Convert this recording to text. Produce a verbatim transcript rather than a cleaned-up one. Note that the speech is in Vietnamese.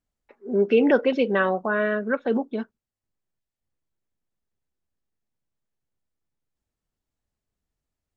Ừ, kiếm được cái việc nào qua group Facebook chưa?